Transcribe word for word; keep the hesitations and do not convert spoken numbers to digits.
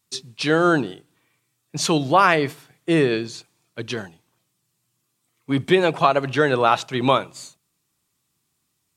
journey. And so life is a journey. We've been on quite a journey the last three months.